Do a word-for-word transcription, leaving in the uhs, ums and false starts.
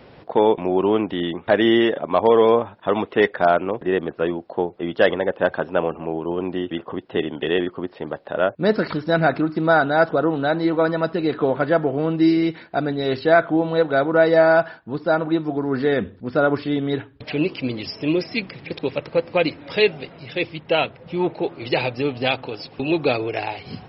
ko mu Burundi hari amahoro hari umutekano riremeza yuko ibijanye n'agatakazi na muntu mu Burundi biko bitera imbere biko bitsimbatara. Maître Christian Ntakirutimana twari urunani rw'abanyamategeko haja Burundi amenyesha ko ubumwe bwa Buraya busana bwivuguruje busara bushimira ico ni kimenyetso simusiga cyo twofata ko twari preuve irréfutable yuko ibyaha byo byakozwe ubumwe bwa Buraya